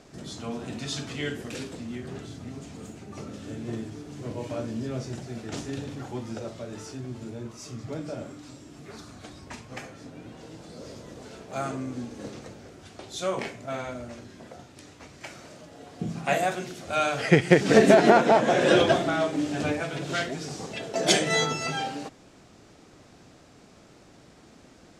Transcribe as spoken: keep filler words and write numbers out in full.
Stolen and disappeared for fifty years. Ele foi roubado em mil novecentos e trinta e seis e ficou desaparecido durante cinquenta anos. Um, so, uh, I haven't, uh, um, and I haven't practiced.